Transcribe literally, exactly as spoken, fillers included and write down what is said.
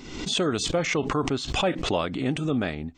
Insert a special purpose pipe plug into the main